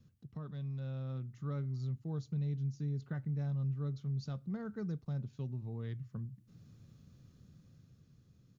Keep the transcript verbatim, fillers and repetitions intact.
Department uh, Drugs Enforcement Agency is cracking down on drugs from South America. They plan to fill the void from